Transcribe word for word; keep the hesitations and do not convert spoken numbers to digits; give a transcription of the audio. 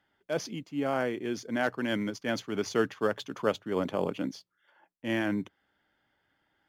S E T I is an acronym that stands for the Search for Extraterrestrial Intelligence. And